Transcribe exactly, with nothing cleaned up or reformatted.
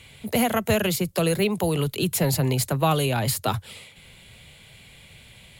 Herra Pörri sitten oli rimpuillut itsensä niistä valjaista